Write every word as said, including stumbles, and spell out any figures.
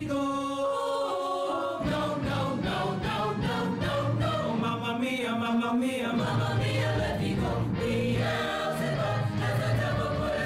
Go. No, no, no, no, no, no, no. Mamma mia, mamma mia, mamma mia, let me go. We